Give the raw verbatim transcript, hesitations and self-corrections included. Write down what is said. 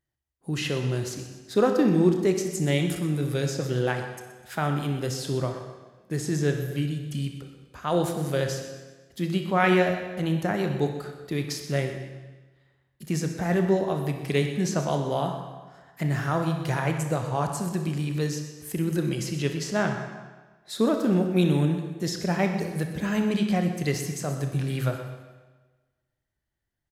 who show mercy. Surah An-Nur takes its name from the verse of light found in this surah. This is a very deep, powerful verse. It would require an entire book to explain. It is a parable of the greatness of Allah and how He guides the hearts of the believers through the message of Islam. Surah Al-Mu'minun described the primary characteristics of the believer.